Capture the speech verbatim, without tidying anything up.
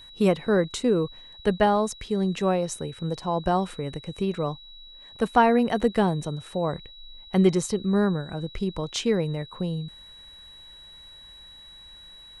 He had heard, too, the bells pealing joyously from the tall belfry of the cathedral, the firing of the guns on the fort, and the distant murmur of the people cheering their queen.